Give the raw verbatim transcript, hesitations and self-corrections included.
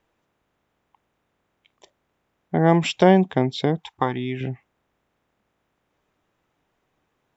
рамштайн концерт в париже